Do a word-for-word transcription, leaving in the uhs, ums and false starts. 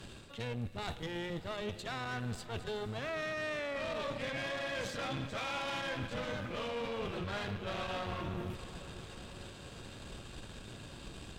Kentucky's a chance for to me. Oh, give me some time to blow the man down.